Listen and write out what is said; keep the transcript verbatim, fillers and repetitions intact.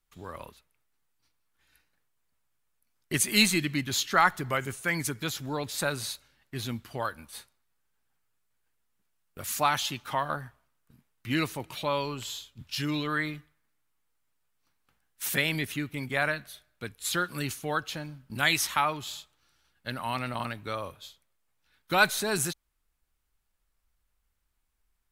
world. It's easy to be distracted by the things that this world says is important. The flashy car, beautiful clothes, jewelry, fame if you can get it, but certainly fortune, nice house, and on and on it goes. God says this